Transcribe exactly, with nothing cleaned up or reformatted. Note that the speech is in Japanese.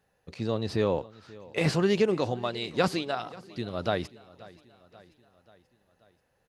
既存にせよ、え、それでいけるんか、ほんまに、安いなっていうのが第一。